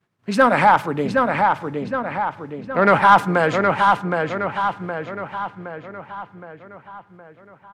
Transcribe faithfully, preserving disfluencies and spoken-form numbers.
He's not a half redeemed. He's not a half redeemed. He's not a half redeemed. There are no half measures. There are no half measures. There are no half measures. There are no half measures. There are no half measures. There are no half measures.